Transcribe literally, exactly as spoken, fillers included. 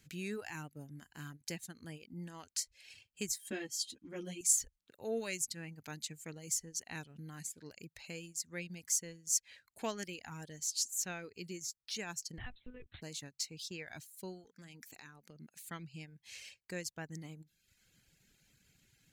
debut album, um, definitely not his first release. Always doing a bunch of releases out on nice little E Ps, remixes, quality artists. So it is just an absolute pleasure to hear a full-length album from him. Goes by the name